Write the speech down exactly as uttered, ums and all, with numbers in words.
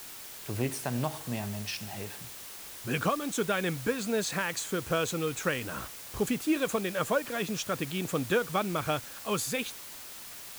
Du willst dann noch mehr Menschen helfen. Willkommen zu deinem Business Hacks für Personal Trainer. Profitiere von den erfolgreichen Strategien von Dirk Wannmacher aus sechzig...